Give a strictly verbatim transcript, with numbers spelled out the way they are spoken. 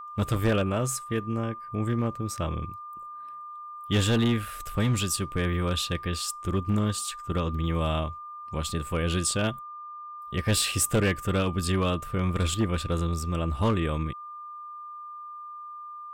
No to wiele nazw, jednak mówimy o tym samym. Jeżeli w twoim życiu pojawiła się jakaś trudność, która odmieniła właśnie twoje życie, jakaś historia, która obudziła twoją wrażliwość razem z melancholią